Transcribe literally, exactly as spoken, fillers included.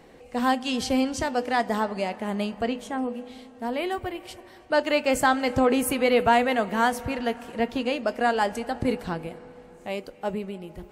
कहा कि शहंशाह बकरा धाव गया। कहा नहीं परीक्षा होगी। कहा ले लो परीक्षा। बकरे के सामने थोड़ी सी मेरे भाई बहनों घास फिर रखी गई, बकरा लालची था फिर खा गया। ये तो अभी भी नहीं था।